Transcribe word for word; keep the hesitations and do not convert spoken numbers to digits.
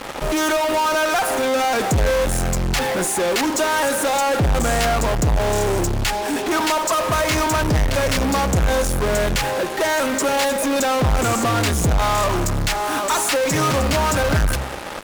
You don't wanna left me like this. I said, who trying inside, you may have a pole. You my papa, you my nigga, you my best friend. I can't plan to the one I'm on the south. I say you don't wanna left